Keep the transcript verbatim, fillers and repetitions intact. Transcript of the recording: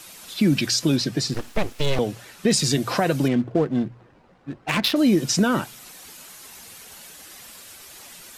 huge exclusive. This is a big deal. This is incredibly important. Actually, it's not.